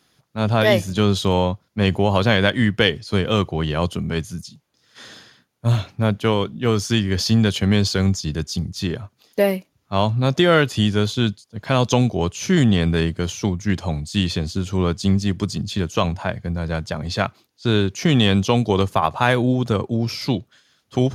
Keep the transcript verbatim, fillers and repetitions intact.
那他的意思就是说，美国好像也在预备，所以俄国也要准备自己啊，那就又是一个新的全面升级的警戒啊。对，好，那第二题则是看到中国去年的一个数据统计显示出了经济不景气的状态，跟大家讲一下，是去年中国的法拍屋的屋数突